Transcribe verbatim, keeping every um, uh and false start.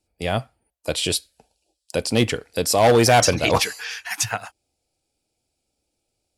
Yeah, that's just, that's nature. That's always happened. That's nature.